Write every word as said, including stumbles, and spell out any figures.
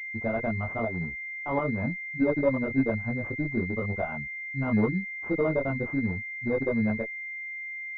bicarakan masalah ini. Awalnya, dia tidak mengerti dan hanya setuju di permukaan. Namun, setelah datang ke sini, dia tidak menyangka